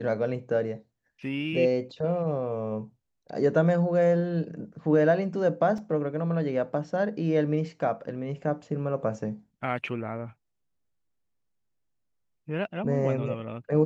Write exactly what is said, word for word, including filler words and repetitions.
Continúa con la historia. Sí, De hecho, ah, yo también jugué el, jugué el A Link to the Past, pero creo que no me lo llegué a pasar. Y el Minish Cap, el Minish Cap sí me lo pasé. ah, chulada. Era, era muy Me, bueno, la me, verdad. me